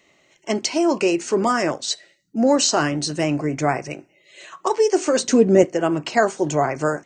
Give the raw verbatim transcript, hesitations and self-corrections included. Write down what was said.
and tailgate for miles. More signs of angry driving. I'll be the first to admit that I'm a careful driver,